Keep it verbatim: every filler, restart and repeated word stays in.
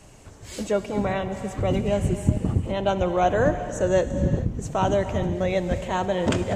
joking around with his brother. He has his hand on the rudder so that his father can lay in the cabin and eat